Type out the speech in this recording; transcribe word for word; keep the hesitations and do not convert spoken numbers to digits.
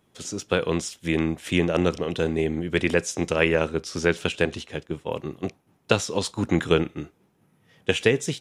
Das ist bei uns wie in vielen anderen Unternehmen über die letzten drei Jahre zur Selbstverständlichkeit geworden. Und das aus guten Gründen. Da stellt sich